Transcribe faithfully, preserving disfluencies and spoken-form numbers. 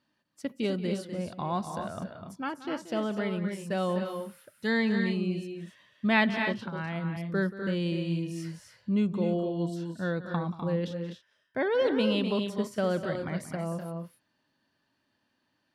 to feel this way also. It's not just celebrating self during these magical times, birthdays, new goals are accomplished, but really being able to celebrate myself